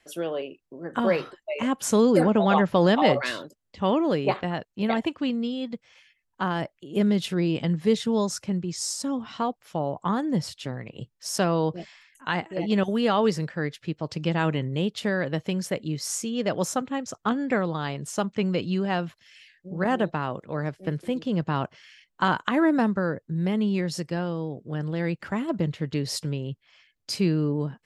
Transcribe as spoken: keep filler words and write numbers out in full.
It's really great. Oh, absolutely. What a wonderful image. Totally. Yeah. That, you know, yeah. I think we need uh, imagery, and visuals can be so helpful on this journey. So yeah. I, yeah. you know, we always encourage people to get out in nature, the things that you see that will sometimes underline something that you have mm-hmm. read about or have been mm-hmm. thinking about. Uh, I remember many years ago when Larry Crabb introduced me to